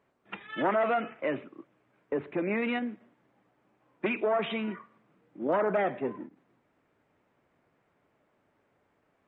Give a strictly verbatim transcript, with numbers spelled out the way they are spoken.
One of them is, is communion, feet washing, water baptism.